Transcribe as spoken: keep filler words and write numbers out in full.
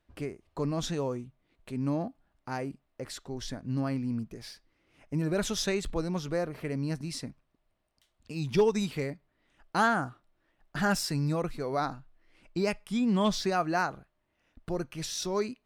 que conoce hoy que no hay excusa, no hay límites. En el verso seis podemos ver, Jeremías dice, y yo dije, ah, ah, Señor Jehová, he aquí no sé hablar, porque soy